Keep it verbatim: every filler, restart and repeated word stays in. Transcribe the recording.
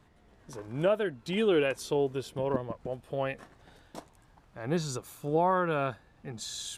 There's another dealer that sold this motorhome at one point, and this is a Florida inspired